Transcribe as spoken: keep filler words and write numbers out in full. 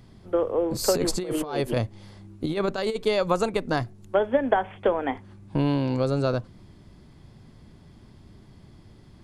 Sixty five है। ये बताइए कि वजन कितना है? वजन दस स्टोन है। हम्म वजन ज़्यादा।